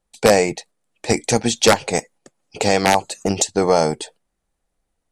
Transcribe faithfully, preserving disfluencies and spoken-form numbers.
Spade picked up his jacket and came out into the road.